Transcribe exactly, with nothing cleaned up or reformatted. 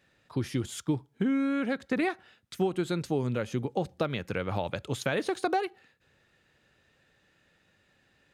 Kosciuszko. Hur högt är det? tvåtusentvåhundratjugoåtta meter över havet. Och Sveriges högsta berg?